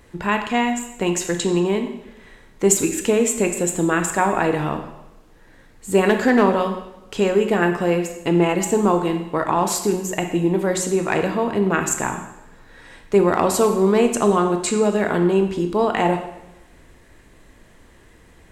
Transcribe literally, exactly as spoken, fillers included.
podcast. Thanks for tuning in. This week's case takes us to Moscow, Idaho. Xana Kernodle, Kaylee Gonclaves, and Madison Mogan were all students at the University of Idaho in Moscow. They were also roommates along with two other unnamed people at a